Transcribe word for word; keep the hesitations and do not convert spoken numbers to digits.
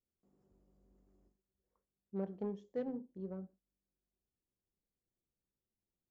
моргенштерн пиво.